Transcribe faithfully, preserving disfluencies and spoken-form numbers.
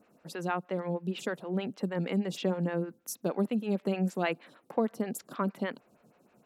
resources out there, and we'll be sure to link to them in the show notes. But we're thinking of things like Portent's content